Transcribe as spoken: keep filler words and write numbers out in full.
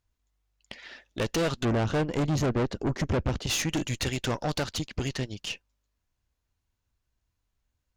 La terre de la reine Élisabeth occupe la partie sud du territoire antarctique britannique.